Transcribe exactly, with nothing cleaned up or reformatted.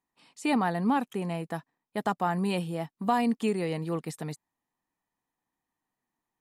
Siemailen Martineita ja tapaan miehiä vain kirjojen julkistamista.